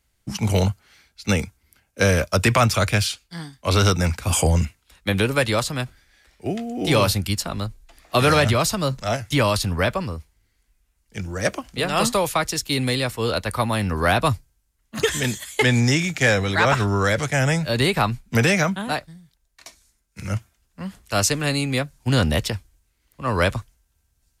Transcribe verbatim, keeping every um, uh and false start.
tusind kroner. Sådan en. Øh, og det er bare en trækasse. Mm. Og så hedder den en cajon. Men ved du, hvad de også har med? Uh. De har også en guitar med. Og ved ja. du, hvad de også har med? Nej. De har også en rapper med. En rapper? Ja, Nå. der står faktisk i en mail, jeg har fået, at der kommer en rapper. men, men Nicky kan vel rapper. godt rapper, kan han, ikke? Ja, det er ikke ham. Men det er ikke ham? Nej. Nå. Mm. Der er simpelthen en mere. Hun hedder Nadja. Hun er rapper.